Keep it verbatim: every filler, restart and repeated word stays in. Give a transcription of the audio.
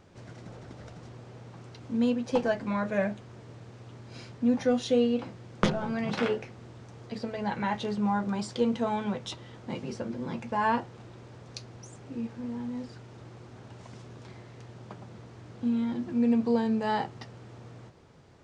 maybe take like more of a neutral shade. So I'm going to take like something that matches more of my skin tone, which might be something like that. Let's see where that is. And I'm going to blend that